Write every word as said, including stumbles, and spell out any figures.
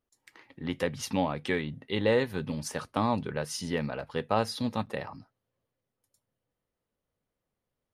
L'établissement accueille élèves dont certains, de la sixième à la prépa, sont internes.